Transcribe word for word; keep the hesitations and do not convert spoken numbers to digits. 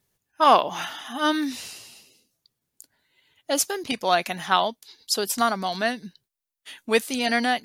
Oh, um, it's been people I can help, so it's not a moment. With the internet